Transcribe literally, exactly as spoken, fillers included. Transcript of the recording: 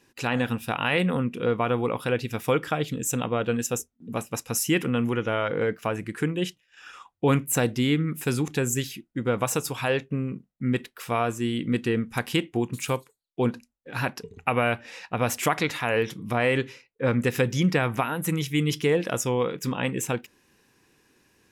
kleineren Verein und äh, war da wohl auch relativ erfolgreich und ist dann aber, dann ist was, was, was passiert und dann wurde da äh, quasi gekündigt. Und seitdem versucht er sich über Wasser zu halten mit quasi, mit dem Paketbotenjob und hat aber, aber struggelt halt, weil ähm, der verdient da wahnsinnig wenig Geld. Also zum einen ist halt